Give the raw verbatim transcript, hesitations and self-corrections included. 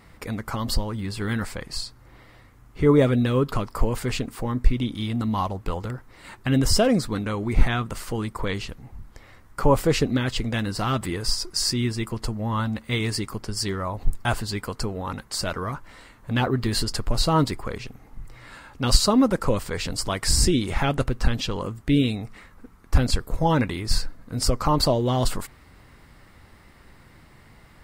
and the COMSOL user interface. Here we have a node called Coefficient Form P D E in the model builder, and in the settings window we have the full equation. Coefficient matching then is obvious. C is equal to one, A is equal to zero, F is equal to one, et cetera, and that reduces to Poisson's equation. Now some of the coefficients, like C, have the potential of being tensor quantities, and so COMSOL allows for